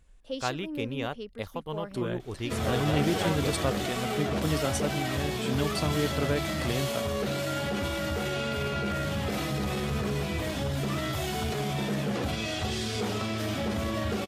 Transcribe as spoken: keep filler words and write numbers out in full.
কালি কেনিয়াত এশ টনতকৈও অধিক Největší nedostatkem, takový úplně zásadní je, že neobsahuje prvek klienta.